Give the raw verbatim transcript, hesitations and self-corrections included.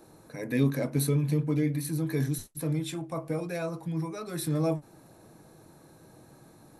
Cara, daí o ca- a pessoa não tem o poder de decisão, que é justamente o papel dela como jogador, senão ela